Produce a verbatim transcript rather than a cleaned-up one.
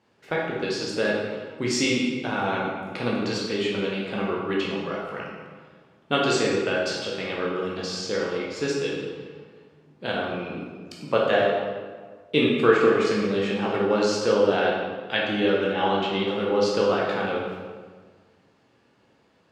Effect of this is that we see uh, kind of the dissipation of any kind of original referent. Not to say that, that such a thing ever really necessarily existed, um, but that in first order simulation, how there was still that idea of analogy, how there was still that kind of